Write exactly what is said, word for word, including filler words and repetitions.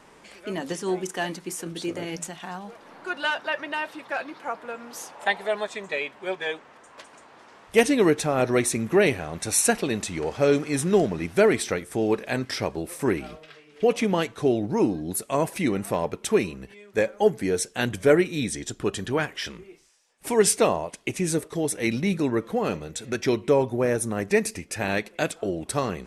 You know, there's always going to be somebody Absolutely. there to help. Good luck. Let me know if you've got any problems. Thank you very much indeed. Will do. Getting a retired racing greyhound to settle into your home is normally very straightforward and trouble-free. What you might call rules are few and far between. They're obvious and very easy to put into action. For a start, it is of course a legal requirement that your dog wears an identity tag at all times.